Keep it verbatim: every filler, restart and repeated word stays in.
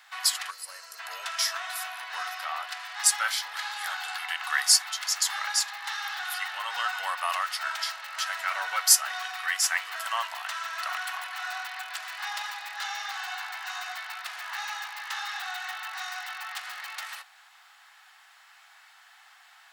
is to proclaim the bold truth of the Word of God, especially the undiluted grace of Jesus Christ. If you want to learn more about our church, check out our website at grace anglican online dot com.